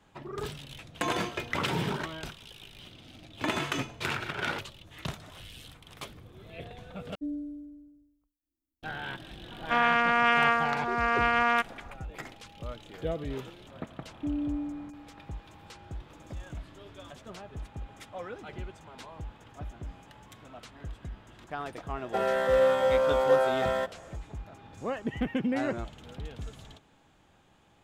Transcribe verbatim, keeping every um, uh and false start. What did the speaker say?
W. I still have it. Oh, really? I gave it to my mom. I think. My parents. Kind of like the carnival. Get clipped once a year. What? I don't know.